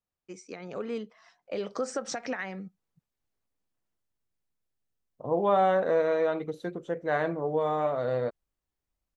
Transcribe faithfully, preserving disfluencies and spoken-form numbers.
يعني قولي ال- القصة بشكل عام. هو آه، يعني قصته بشكل عام، هو